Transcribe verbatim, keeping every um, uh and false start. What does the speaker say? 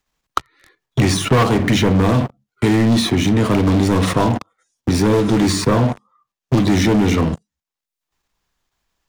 Les soirées pyjama réunissent généralement des enfants, des adolescents ou des jeunes gens.